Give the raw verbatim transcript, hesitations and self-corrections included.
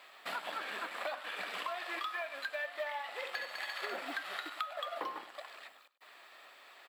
Why you should have said that?